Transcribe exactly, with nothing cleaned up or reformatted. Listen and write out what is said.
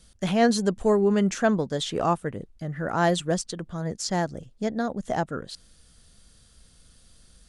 The hands of the poor woman trembled as she offered it, and her eyes rested upon it sadly, yet not with avarice.